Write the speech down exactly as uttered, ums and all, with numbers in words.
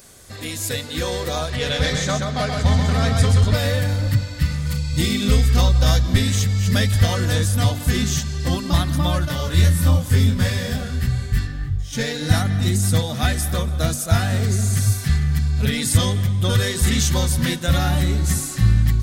Die Senora, ihre Wäsche am Balkon kreuz und quer. Die Luft hat da gemischt, schmeckt alles nach Fisch und manchmal da jetzt noch viel mehr. Gelati, so heißt dort das Eis. Risotto, das ist was mit Reis.